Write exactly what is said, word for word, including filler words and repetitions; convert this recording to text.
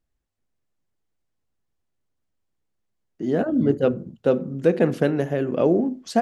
يا عم طب طب ده كان فن حلو او